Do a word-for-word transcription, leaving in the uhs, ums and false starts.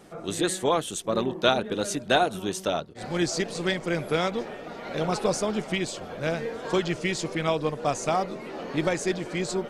os esforços para lutar pelas cidades do estado. Os municípios vêm enfrentando é uma situação difícil, né? Foi difícil o final do ano passado e vai ser difícil